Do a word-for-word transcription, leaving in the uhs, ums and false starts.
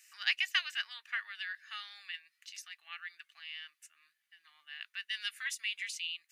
Well, I guess that was that little part where they're home and she's like watering the plants and, and all that. But then the first major scene